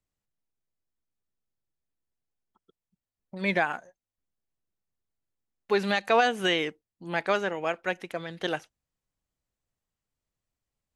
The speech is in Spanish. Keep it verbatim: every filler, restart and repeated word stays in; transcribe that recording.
Mira, pues me acabas de, me acabas de robar prácticamente las